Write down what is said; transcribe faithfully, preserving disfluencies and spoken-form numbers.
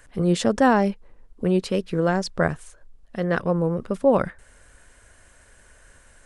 and you shall die when you take your last breath, and not one moment before.